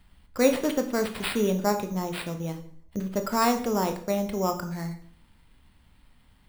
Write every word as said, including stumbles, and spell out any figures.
Grace was the first to see and recognize Sylvia, and with a cry of delight ran to welcome her.